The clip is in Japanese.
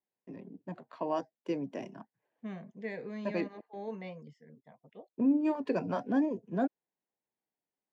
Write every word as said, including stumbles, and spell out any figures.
なんか変わってみたいな。うん、で、運なんか用の方をメインにするみたいなこと？運用っていうか、ななんなん